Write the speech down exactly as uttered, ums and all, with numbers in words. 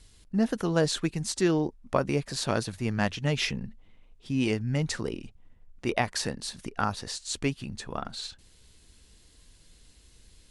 Nevertheless, we can still, by the exercise of the imagination, hear mentally the accents of the artist speaking to us.